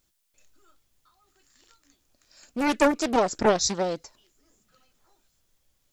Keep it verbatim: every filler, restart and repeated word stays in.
ну это у тебя спрашивает